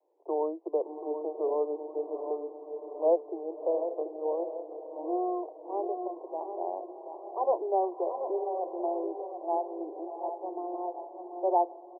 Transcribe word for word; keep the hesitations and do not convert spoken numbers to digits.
stories about musicians or artists that have made lasting impact on your life? Well, I had to think about that. I don't know that any have made lasting impact on my life, but I